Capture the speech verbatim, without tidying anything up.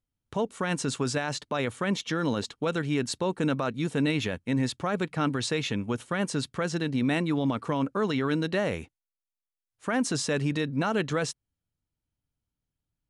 Pope Francis was asked by a French journalist whether he had spoken about euthanasia in his private conversation with France's President Emmanuel Macron earlier in the day. Francis said he did not address